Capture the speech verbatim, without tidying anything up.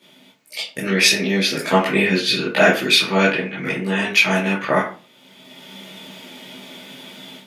In recent years, the company has diversified into mainland China. Pro